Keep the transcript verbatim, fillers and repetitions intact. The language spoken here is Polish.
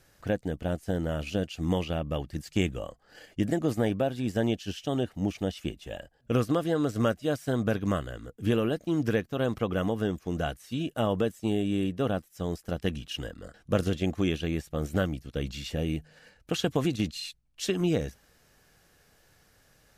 Konkretne prace na rzecz Morza Bałtyckiego, jednego z najbardziej zanieczyszczonych mórz na świecie. Rozmawiam z Mattiasem Bergmanem, wieloletnim dyrektorem programowym fundacji, a obecnie jej doradcą strategicznym. Bardzo dziękuję, że jest Pan z nami tutaj dzisiaj. Proszę powiedzieć, czym jest